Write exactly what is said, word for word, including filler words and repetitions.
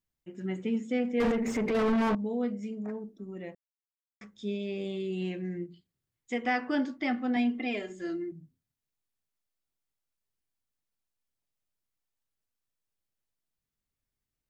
Mas tenho certeza que você tem uma boa desenvoltura, porque você está há quanto tempo na empresa?